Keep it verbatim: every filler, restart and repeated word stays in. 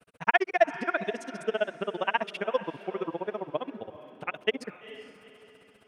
How you guys doing? This is the, the last show before the Royal Rumble. Things are